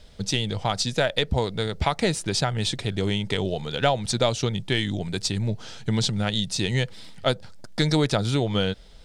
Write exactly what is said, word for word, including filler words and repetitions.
建议的话，其实在 Apple 那个 Podcast 的下面是可以留言给我们的，让我们知道说你对于我们的节目有没有什么样的意见。因为呃，跟各位讲，就是我们